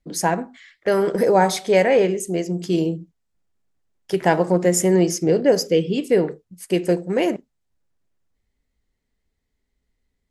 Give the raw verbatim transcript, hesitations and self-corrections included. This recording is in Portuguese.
sabe? Então, eu acho que era eles mesmo que que estava acontecendo isso. Meu Deus, terrível. Fiquei foi com medo.